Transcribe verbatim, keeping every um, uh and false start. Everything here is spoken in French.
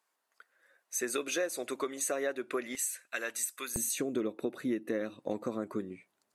Ces objets sont au commissariat de police à la disposition de leur propriétaire, encore inconnu.